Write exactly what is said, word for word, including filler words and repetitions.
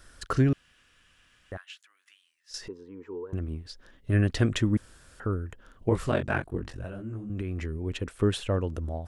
It's clearly dash through these, his usual enemies, in an attempt to reach the herd or fly backward to that unknown danger which had first startled them all.